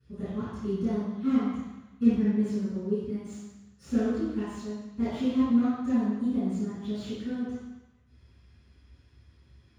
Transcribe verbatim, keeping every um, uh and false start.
that ought to be done had, in her miserable weakness, so depressed her that she had not done even as much as she could.